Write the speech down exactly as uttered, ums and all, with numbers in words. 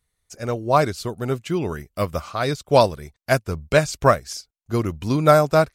and a wide assortment of jewelry of the highest quality at the best price. Go to Blue Nile dot